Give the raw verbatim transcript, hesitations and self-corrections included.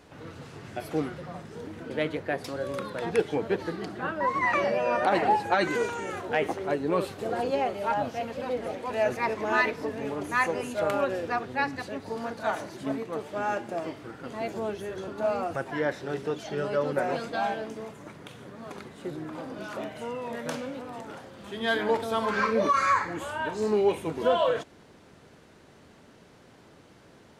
Acum, merge acasă, mă răvim după aici. Cum, pe că... Haideți, haideți. Haideți. Haide, nu o să te la ele, crească mare cuvânt, meargă în școală, să zavârșească prin cuvântare. Spăritul fata, hai Boże, ajută. Matiaș, noi toți și eu de una, nu? Cine are loc seamă de unul? De unul o sobă.